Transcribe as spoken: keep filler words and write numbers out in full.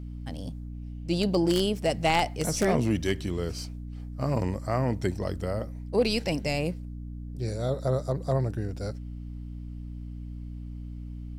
honey. Do you believe that that is that true? That sounds ridiculous. I don't. I don't think like that. What do you think, Dave? Yeah, I, I, I don't agree with that.